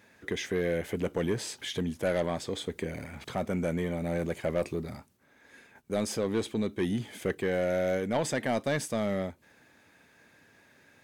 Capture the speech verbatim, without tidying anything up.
que je fais, fais de la police. Puis j'étais militaire avant ça, ça fait que une trentaine d'années là, en arrière de la cravate là, dans, dans le service pour notre pays. Fait que euh, non, Saint-Quentin, c'est un...